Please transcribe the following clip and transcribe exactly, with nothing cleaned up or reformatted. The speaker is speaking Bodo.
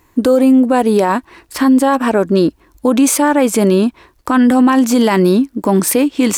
दरिंगबाड़ीया सानजा भारतनि अडिशा रायजोनि कन्धमाल जिल्लानि गंसे हिल स्टेशन।